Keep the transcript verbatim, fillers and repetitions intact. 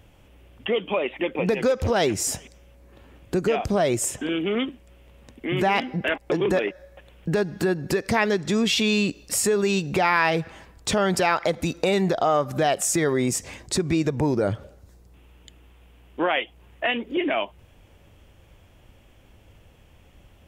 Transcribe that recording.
Good Place. Good Place. The Good Place. The Good yeah. Place. Mm-hmm. mm-hmm. That Absolutely. The, the the the kind of douchey, silly guy turns out at the end of that series to be the Buddha. Right. And, you know,